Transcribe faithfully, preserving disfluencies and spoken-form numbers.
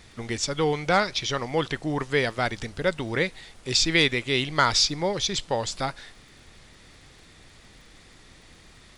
lunghezza d'onda, ci sono molte curve a varie temperature e si vede che il massimo si sposta